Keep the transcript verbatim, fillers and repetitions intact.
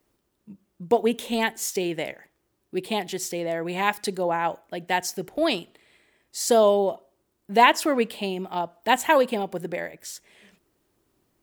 But we can't stay there. We can't just stay there. We have to go out. Like, that's the point. So that's where we came up. That's how we came up with the barracks.